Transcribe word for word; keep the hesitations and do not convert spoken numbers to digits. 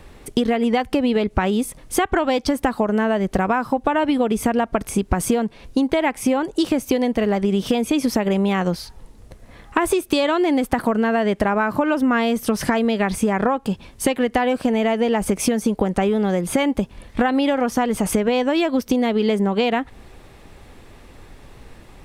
y realidad que vive el país, se aprovecha esta jornada de trabajo para vigorizar la participación, interacción y gestión entre la dirigencia y sus agremiados. Asistieron en esta jornada de trabajo los maestros Jaime García Roque, secretario general de la sección cincuenta y uno del CENTE, Ramiro Rosales Acevedo y Agustín Avilés Noguera,